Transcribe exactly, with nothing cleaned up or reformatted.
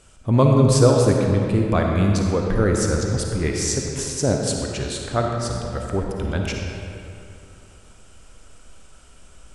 Among themselves they communicate by means of what Perry says must be a sixth sense, which is cognizant of a fourth dimension.